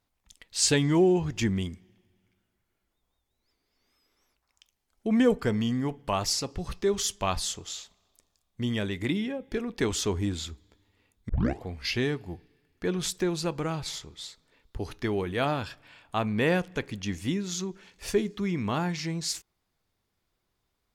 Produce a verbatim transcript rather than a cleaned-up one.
Senhor de mim. O meu caminho passa por teus passos, minha alegria pelo teu sorriso, meu aconchego pelos teus abraços, por teu olhar, a meta que diviso, feito imagens